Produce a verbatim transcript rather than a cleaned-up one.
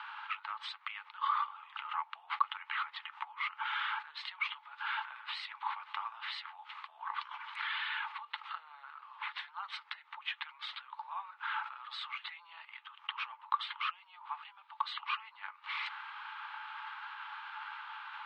дожидаться бедных или рабов, которые приходили позже, с тем, чтобы всем хватало всего поровну. Вот в двенадцатой по четырнадцатую главы рассуждения идут тоже о богослужении. Во время богослужения